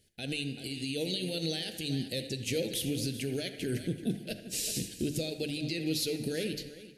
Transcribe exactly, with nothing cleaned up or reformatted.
I mean, the only one laughing at the jokes was the director who thought what he did was so great.